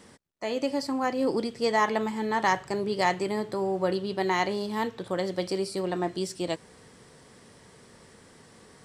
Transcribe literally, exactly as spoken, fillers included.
तो ये देखा संगवारी हो उड़द के दाल ला मैं ना रात कन भी गा दे रहे हो तो बड़ी भी बना रही हन। तो थोड़ा सा बचे रही से ओला मैं पीस के रख